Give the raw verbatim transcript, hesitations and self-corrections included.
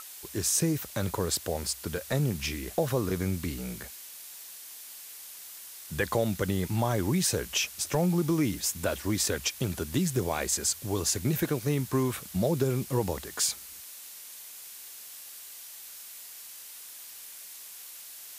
is safe and corresponds to the energy of a living being. The company My Research strongly believes that research into these devices will significantly improve modern robotics.